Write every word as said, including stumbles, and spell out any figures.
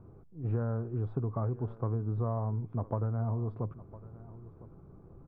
že, že se dokáže postavit za napadeného, za slabší.